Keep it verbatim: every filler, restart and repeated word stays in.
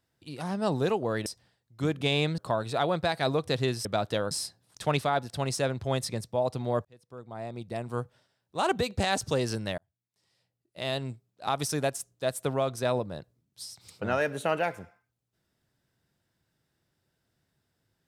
I'm a little worried. Good game. I went back, I looked at his about Derek. twenty-five to twenty-seven points against Baltimore, Pittsburgh, Miami, Denver. A lot of big pass plays in there. And obviously that's that's the Ruggs element. But now they have Deshaun Jackson.